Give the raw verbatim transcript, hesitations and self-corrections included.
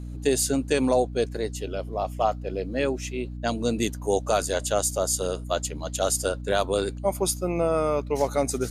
Deci suntem la o petrecere la fratele meu și ne-am gândit cu ocazia aceasta să facem această treabă. Am fost în, într-o vacanță de